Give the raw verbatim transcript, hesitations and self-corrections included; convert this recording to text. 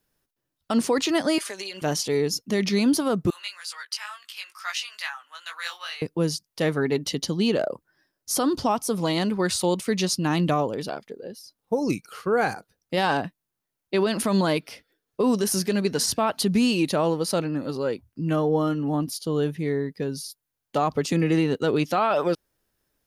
Unfortunately for the investors, their dreams of a booming resort town came crushing down when the railway was diverted to Toledo. Some plots of land were sold for just nine dollars after this. Holy crap. Yeah. It went from like, oh, this is going to be the spot to be, to all of a sudden it was like, no one wants to live here because the opportunity that, that we thought was